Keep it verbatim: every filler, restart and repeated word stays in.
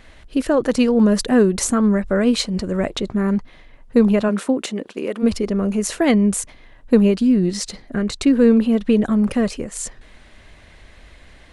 He felt that he almost owed some reparation to the wretched man, whom he had unfortunately admitted among his friends, whom he had used, and to whom he had been uncourteous.